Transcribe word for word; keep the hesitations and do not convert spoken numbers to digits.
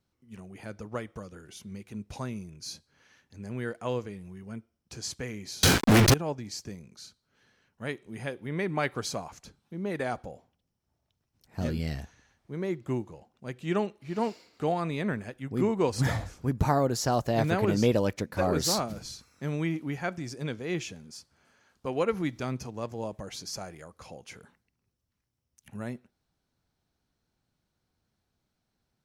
you know, we had the Wright brothers making planes, and then we were elevating. We went to space. We did all these things, right? We had we made Microsoft. We made Apple. Hell yeah. We made Google. Like you don't you don't go on the internet. You we, Google stuff. We borrowed a South African and, was, and made electric cars. That was us. And we, we have these innovations. But what have we done to level up our society, our culture? Right?